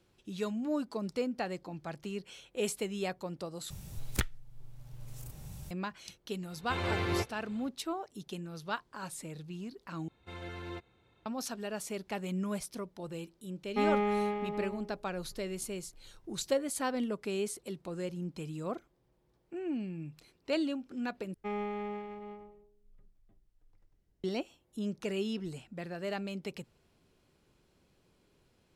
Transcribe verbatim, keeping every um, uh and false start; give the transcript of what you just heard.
Y yo muy contenta de compartir este día con todos. Tema que nos va a gustar mucho y que nos va a servir aún. Vamos a hablar acerca de nuestro poder interior. Mi pregunta para ustedes es, ¿ustedes saben lo que es el poder interior? Mm, denle una pensada. Increíble, verdaderamente que